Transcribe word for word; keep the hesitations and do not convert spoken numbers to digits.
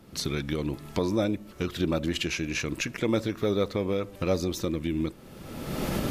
z regionu Poznań, który ma dwieście sześćdziesiąt trzy kilometry kwadratowe. Razem stanowimy